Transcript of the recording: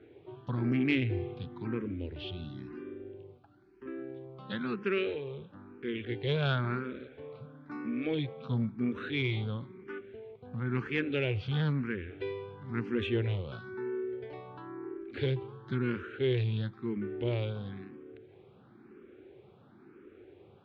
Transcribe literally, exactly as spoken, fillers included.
prominente, color morcilla. El otro, el que quedaba muy compungido, reluciendo la fiambre, reflexionaba: qué tragedia, compadre.